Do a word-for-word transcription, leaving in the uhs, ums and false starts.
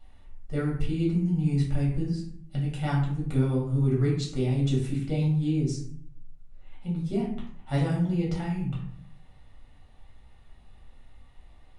There appeared in the newspapers an account of a girl who had reached the age of fifteen years, and yet had only attained